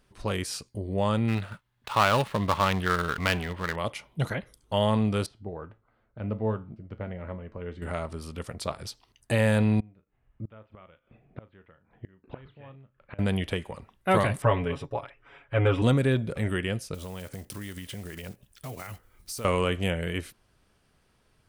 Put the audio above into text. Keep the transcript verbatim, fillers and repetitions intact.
place one tile from behind your menu, pretty much. Okay. On this board. And the board, depending on how many players you have, is a different size. And that's about it. That's your turn. You place okay. one, and then you take one okay. from, from the supply. And there's limited ingredients. There's only, I think, three of each ingredient. Oh, wow. So, like, you know, if